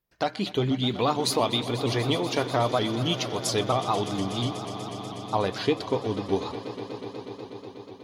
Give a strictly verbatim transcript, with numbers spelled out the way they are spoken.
Takýchto ľudí blahoslaví, pretože neočakávajú nič od seba a od ľudí, ale všetko od Boha.